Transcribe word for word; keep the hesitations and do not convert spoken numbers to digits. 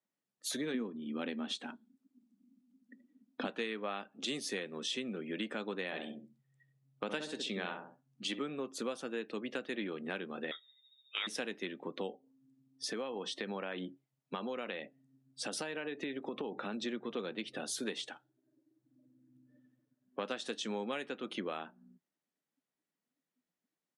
次のように言われました。家庭は人生の真のゆりかごであり、私たちが自分の翼で飛び立てるようになるまで、愛されていること、世話をしてもらい、守られ、支えられていることを感じることができた巣でした。私たちも生まれたときは、